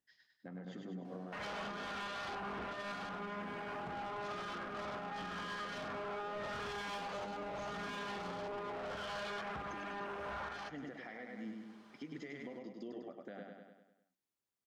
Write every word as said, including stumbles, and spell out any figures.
لما تشوفوا المقامات انت الحاجات دي اكيد بتعيد برضه الدور وقتها.